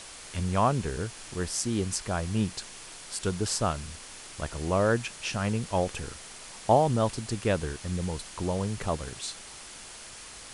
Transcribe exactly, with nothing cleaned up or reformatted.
And yonder, where sea and sky meet, stood the sun, like a large, shining altar, all melted together in the most glowing colors.